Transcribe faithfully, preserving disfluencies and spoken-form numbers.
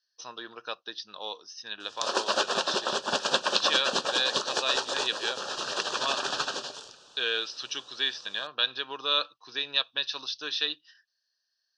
Sana da yumruk attığı için o sinirle falan geçiyor ve kazayı Güney yapıyor. Ama e, suçu Kuzey üstleniyor. Bence burada Kuzey'in yapmaya çalıştığı şey